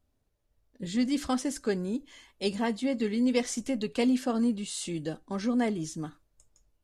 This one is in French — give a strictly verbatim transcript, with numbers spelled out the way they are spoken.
Judy Francesconi est graduée de l'Université de Californie du Sud en journalisme.